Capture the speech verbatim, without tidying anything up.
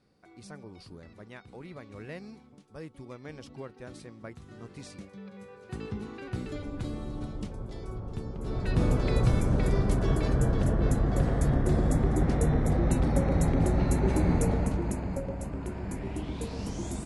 izango duzuen, baina hori baino lehen baditugu hemen eskuartean zenbait notizia.